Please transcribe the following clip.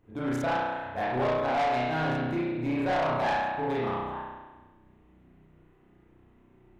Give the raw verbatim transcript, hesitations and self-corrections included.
Deux cents, la coop travaille maintenant à limiter des avantages pour les membres.